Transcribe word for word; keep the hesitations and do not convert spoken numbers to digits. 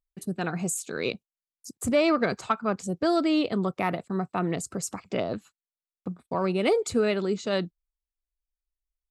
within our history. So today, we're going to talk about disability and look at it from a feminist perspective. But before we get into it, Alicia,